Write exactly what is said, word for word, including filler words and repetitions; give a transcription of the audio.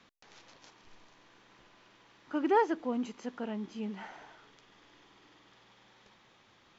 когда закончится карантин